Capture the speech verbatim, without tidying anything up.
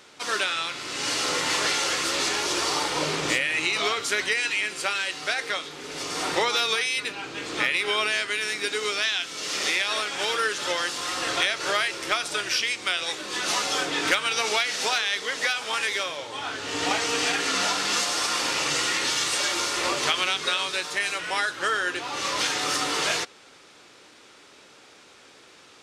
Down. And he looks again inside Beckham for the lead, and he won't have anything to do with that. The Allen Motorsports F. Wright Custom Sheet Metal coming to the white flag. We've got one to go. Coming up now, the ten of Mark Hurd.